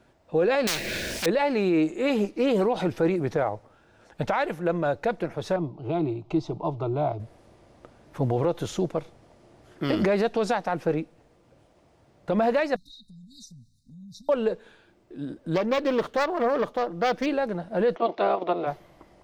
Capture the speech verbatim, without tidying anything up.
هو الاهلي الاهلي ايه ايه روح الفريق بتاعه؟ انت عارف لما كابتن حسام غالي كسب افضل لاعب في مباراه السوبر الجائزه اتوزعت على الفريق. طب ما هي جائزه مش هو لا النادي اللي اختار ولا هو اللي اختار، ده في لجنه قالت له انت افضل لاعب.